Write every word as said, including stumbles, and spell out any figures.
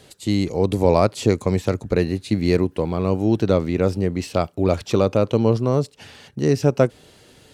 odvolať komisárku pre deti Vieru Tomanovú, teda výrazne by sa uľahčila táto možnosť. Deje sa tak